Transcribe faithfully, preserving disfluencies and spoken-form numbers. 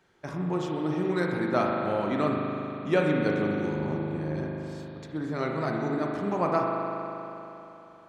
한 번씩 오는 행운의 달이다. 뭐 이런 이야기입니다. 결국 예. 특별히 생각할 건 아니고 그냥 평범하다.